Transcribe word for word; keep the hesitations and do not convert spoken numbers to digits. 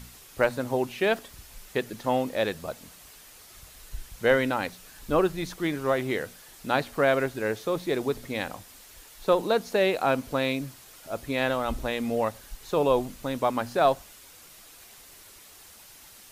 Press and hold shift, hit the tone edit button. Very nice. Notice these screens right here. Nice parameters that are associated with piano. So let's say I'm playing a piano and I'm playing more solo, playing by myself.